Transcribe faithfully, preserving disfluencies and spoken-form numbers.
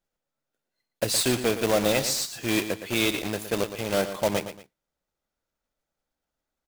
a supervillainess who appeared in the Filipino comic